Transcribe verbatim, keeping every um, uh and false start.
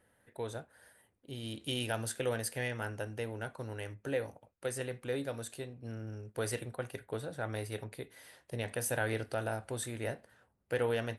cosa. Y, y digamos que lo bueno es que me mandan de una con un empleo. Pues el empleo, digamos que mm, puede ser en cualquier cosa. O sea, me dijeron que tenía que estar abierto a la posibilidad, pero obviamente